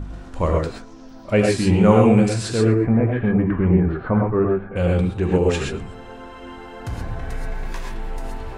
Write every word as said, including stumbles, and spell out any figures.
Part. I see no necessary connection between his comfort and devotion.